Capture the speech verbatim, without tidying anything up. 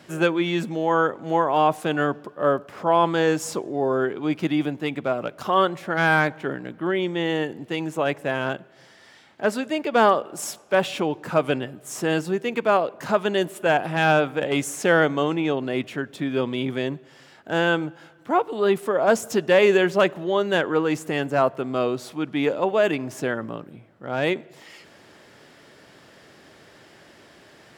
that we use more more often are, are promise, or we could even think about a contract or an agreement and things like that. As we think about special covenants, as we think about covenants that have a ceremonial nature to them even, um, probably for us today, there's like one that really stands out the most would be a wedding ceremony, right?